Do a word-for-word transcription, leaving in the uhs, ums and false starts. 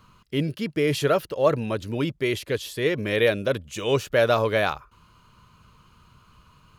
ان کی پیش رفت اور مجموعی پیشکش سے میرے اندر جوش پیدا ہو گیا۔